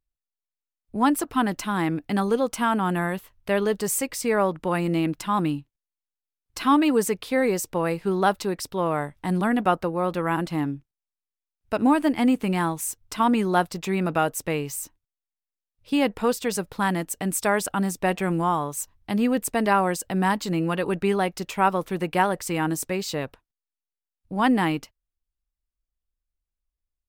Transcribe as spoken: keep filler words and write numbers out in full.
Once upon a time, in a little town on Earth, there lived a six-year-old boy named Tommy. Tommy was a curious boy who loved to explore and learn about the world around him. But more than anything else, Tommy loved to dream about space. He had posters of planets and stars on his bedroom walls, and he would spend hours imagining what it would be like to travel through the galaxy on a spaceship. One night,